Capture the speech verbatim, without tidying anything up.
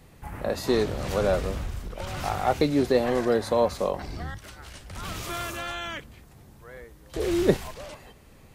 That shit, whatever. I, I could use the hammer brace also.